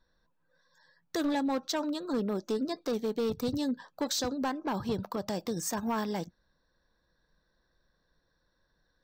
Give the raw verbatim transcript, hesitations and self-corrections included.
Từng là một trong những người nổi tiếng nhất tê vê bê, thế nhưng cuộc sống bán bảo hiểm của tài tử xa hoa lại